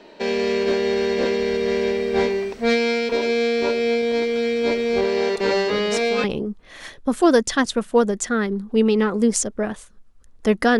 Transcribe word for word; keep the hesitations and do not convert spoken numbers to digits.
Flying. Before the touch, before the time, we may not lose a breath. Their gun